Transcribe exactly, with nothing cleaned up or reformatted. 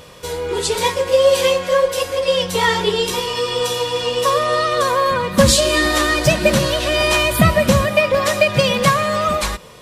मुझे लगती है तू कितनी प्यारी है, खुशियाँ जितनी है सब ढूंढ ढूंढ के